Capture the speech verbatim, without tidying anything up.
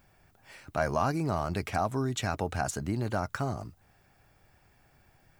by logging on to calvary chapel pasadena dot com